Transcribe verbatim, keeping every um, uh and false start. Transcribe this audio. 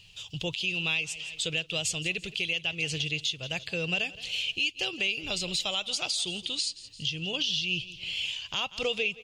um pouquinho mais sobre a atuação dele, porque ele é da mesa diretiva da Câmara. E também nós vamos falar dos assuntos de Mogi. Aproveitando